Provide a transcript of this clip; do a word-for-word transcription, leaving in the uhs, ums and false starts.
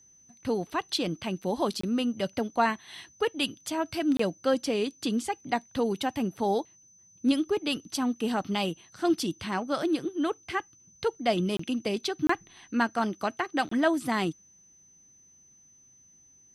thủ phát triển thành phố Hồ Chí Minh được thông qua, quyết định trao thêm nhiều cơ chế chính sách đặc thù cho thành phố. Những quyết định trong kỳ họp này không chỉ tháo gỡ những nút thắt, thúc đẩy nền kinh tế trước mắt mà còn có tác động lâu dài